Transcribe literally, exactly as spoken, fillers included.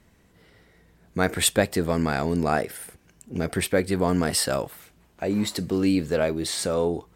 my perspective on my own life, my perspective on myself. I used to believe that I was so